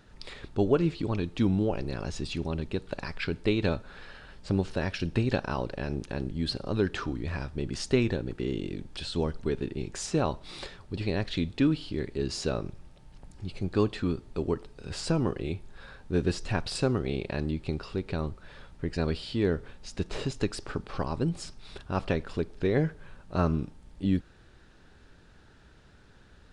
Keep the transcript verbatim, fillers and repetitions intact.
But what if you want to do more analysis? You want to get the actual data, some of the actual data out and, and use another tool you have, maybe Stata, maybe just work with it in Excel. What you can actually do here is um, you can go to the word uh, summary, the, this tab summary, and you can click on, for example, here, statistics per province. After I click there, um, you